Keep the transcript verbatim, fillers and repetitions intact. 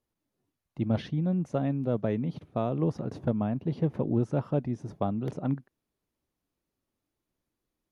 Die Maschinen seien dabei nicht wahllos als vermeintliche Verursacher dieses Wandels angeklagt worden.